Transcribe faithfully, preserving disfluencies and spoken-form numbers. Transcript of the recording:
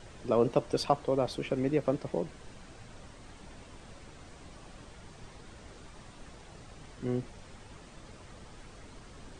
لو انت بتصحى بتقعد على السوشيال ميديا فانت فاضي. مم.